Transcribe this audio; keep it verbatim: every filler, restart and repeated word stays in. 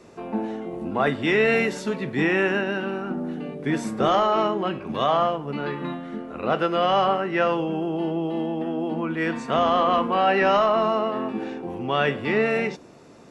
В моей судьбе ты стала главной, родная улица моя, в моей...